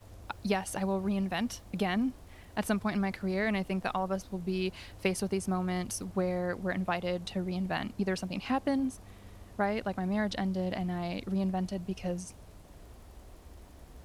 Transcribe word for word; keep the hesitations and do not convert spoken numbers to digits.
Yes, I will reinvent again at some point in my career, and I think that all of us will be faced with these moments where we're invited to reinvent. Either something happens, right? Like my marriage ended and I reinvented because